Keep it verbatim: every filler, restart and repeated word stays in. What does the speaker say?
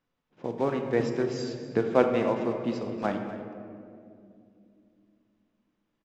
For bond investors, the fund may offer peace of mind.